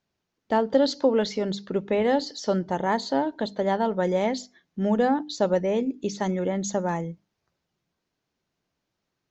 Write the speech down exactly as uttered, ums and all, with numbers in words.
D'altres poblacions properes són Terrassa, Castellar del Vallès, Mura, Sabadell i Sant Llorenç Savall.